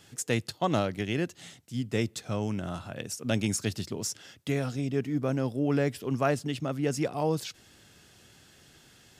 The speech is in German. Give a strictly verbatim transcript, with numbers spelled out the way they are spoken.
Daytona geredet, die Daytona heißt. Und dann ging es richtig los. Der redet über eine Rolex und weiß nicht mal, wie er sie ausspricht.